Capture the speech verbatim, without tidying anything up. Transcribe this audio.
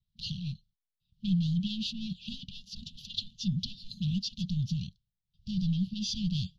看，妹妹一边说，还一边做出非常紧张和滑稽的动作。豆豆明辉笑道：“